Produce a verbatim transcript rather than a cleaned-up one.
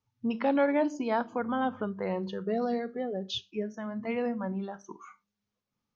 Nicanor García forma la frontera entre Bel Air Village y el cementerio de Manila Sur.